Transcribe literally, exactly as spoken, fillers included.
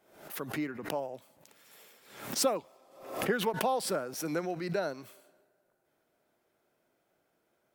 from Peter to Paul. So, here's what Paul says, and then we'll be done.